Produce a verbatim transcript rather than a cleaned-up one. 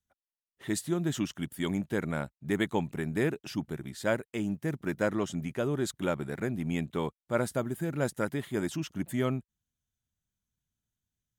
Gestión de suscripción interna debe comprender, supervisar e interpretar los indicadores clave de rendimiento para establecer la estrategia de suscripción